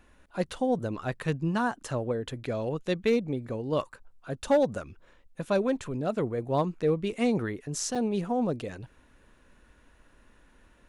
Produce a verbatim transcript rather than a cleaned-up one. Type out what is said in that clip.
I told them I could not tell where to go. They bade me go look. I told them if I went to another wigwam, they would be angry and send me home again.